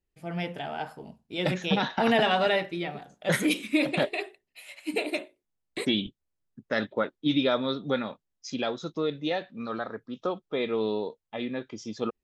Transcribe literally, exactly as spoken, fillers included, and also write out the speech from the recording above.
forma de trabajo. Y es de que una lavadora de pijamas, así. Sí, tal cual. Y digamos, bueno, si la uso todo el día, no la repito, pero hay una que sí solo